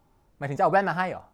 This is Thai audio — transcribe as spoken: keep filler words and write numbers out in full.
หมายถึงจะเอาแว่นมาให้เหรอ